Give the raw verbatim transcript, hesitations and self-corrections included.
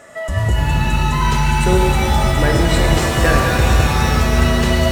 So my mission is done.